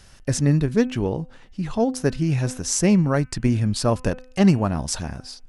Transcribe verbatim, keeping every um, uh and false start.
As an individual, he holds that he has the same right to be himself that anyone else has.